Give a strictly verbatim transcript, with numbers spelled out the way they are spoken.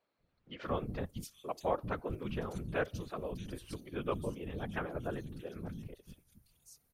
Di fronte, la porta conduce a un terzo salotto e subito dopo viene la camera da letto del marchese.